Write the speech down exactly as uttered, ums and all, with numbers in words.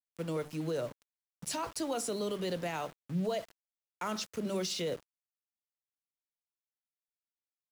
entrepreneur, if you will. Talk to us a little bit about what entrepreneurship